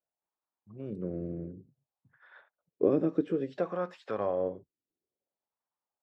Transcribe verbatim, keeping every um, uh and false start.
いいなぁ。わあ、なんかちょっと行きたくなってきたな。